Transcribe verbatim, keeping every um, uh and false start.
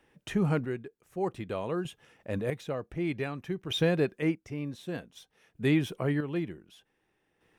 two hundred forty dollars, and X R P down two percent at eighteen cents. These are your leaders.